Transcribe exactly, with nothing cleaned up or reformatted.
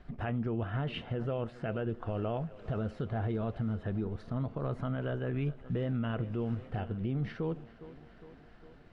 پنجاه و هشت هزار سبد کالا توسط هیئات مذهبی استان خراسان رضوی به مردم تقدیم شد.